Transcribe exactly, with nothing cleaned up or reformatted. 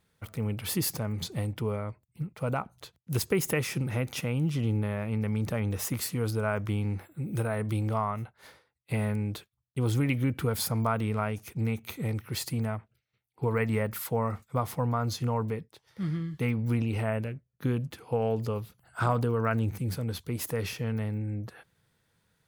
working with the systems and to uh, to adapt. The space station had changed in uh, in the meantime, in the six years that I've been that I've been gone, and it was really good to have somebody like Nick and Christina, who already had four about four months in orbit. Mm-hmm. They really had a good hold of how they were running things on the space station, and